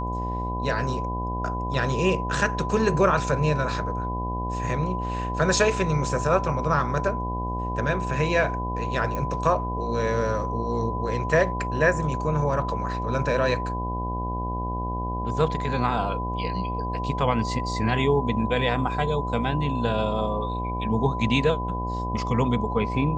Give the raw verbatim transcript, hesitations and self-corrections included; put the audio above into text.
يعني يعني ايه، اخدت كل الجرعه الفنيه اللي انا حاببها. فاهمني؟ فانا شايف ان مسلسلات رمضان عامه، تمام، فهي يعني انتقاء و... و... وانتاج لازم يكون هو رقم واحد. ولا انت ايه رايك؟ بالظبط كده. انا يعني اكيد طبعا الس- السيناريو بالنسبه لي اهم حاجه، وكمان ال- الوجوه الجديده مش كلهم بيبقوا كويسين.